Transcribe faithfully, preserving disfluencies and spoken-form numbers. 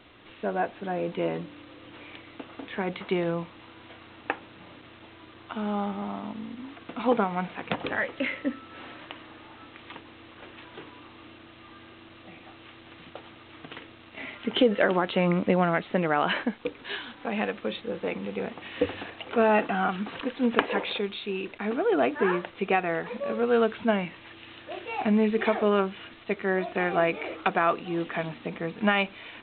So that's what I did. Tried to do. Um, hold on one second, sorry. The kids are watching, they want to watch Cinderella. So I had to push the thing to do it. But um, this one's a textured sheet. I really like these together. It really looks nice. And there's a couple of stickers. They're like about you kind of stickers. And I